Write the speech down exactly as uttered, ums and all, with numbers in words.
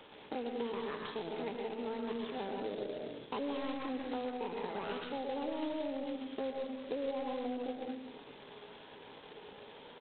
It was made of option to live with more naturally. But now I come full circle. Actually, the only reason we